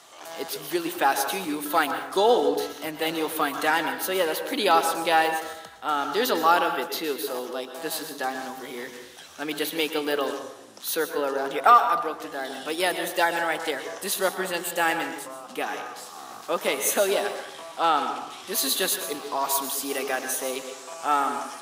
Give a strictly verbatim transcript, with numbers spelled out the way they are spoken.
it's really fast too. You'll find gold, and then you'll find diamonds. So yeah, that's pretty awesome, guys. Um, there's a lot of it too. So like, this is a diamond over here. Let me just make a little circle around here. Oh, I broke the diamond. But yeah, there's diamond right there. This represents diamonds, guys. Okay, so yeah, um, this is just an awesome seed, I gotta say. Um,